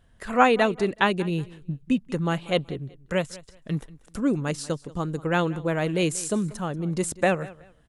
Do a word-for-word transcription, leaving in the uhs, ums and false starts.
cried out in agony, beat my head and breast, and threw myself upon the ground, where I lay some time in despair.